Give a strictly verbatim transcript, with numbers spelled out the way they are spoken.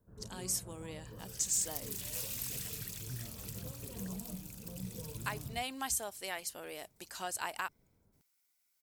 Ice Warrior had to say. I named myself the Ice Warrior because I